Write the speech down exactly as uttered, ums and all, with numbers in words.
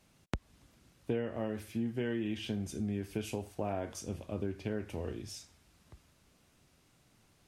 There are a few variations in the official flags of other territories.